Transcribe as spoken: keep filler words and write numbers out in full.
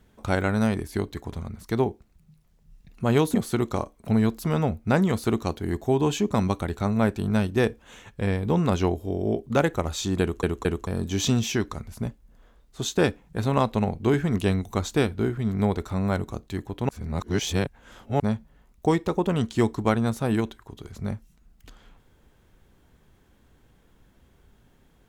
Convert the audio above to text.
変えられないですよっていうことなんですけど、まあ、要するにするか、このよっつめの何をするかという行動習慣ばかり考えていないで、えー、どんな情報を誰から仕入れるか、えー、受信習慣ですね。そしてその後のどういうふうに言語化してどういうふうに脳で考えるかっていうことのなくして、ね、こういったことに気を配りなさいよということですね。